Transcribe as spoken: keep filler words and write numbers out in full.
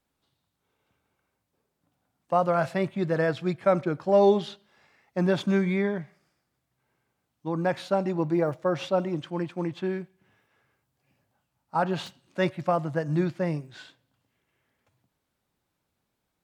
Father, I thank you that as we come to a close in this new year, Lord, next Sunday will be our first Sunday in twenty twenty-two. I just thank you, Father, that new things